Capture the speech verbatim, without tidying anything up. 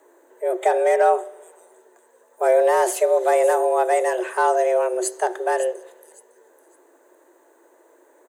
يكمله ويناسب بينه وبين الحاضر والمستقبل